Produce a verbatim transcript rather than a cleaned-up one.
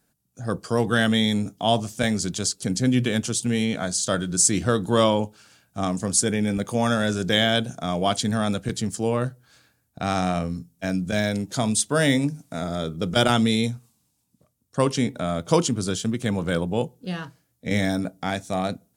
her programming, all the things that just continued to interest me. I started to see her grow um, from sitting in the corner as a dad, uh, watching her on the pitching floor. Um, and then come spring, uh, the Bet on Me coaching, uh, coaching position became available. Yeah. And I thought,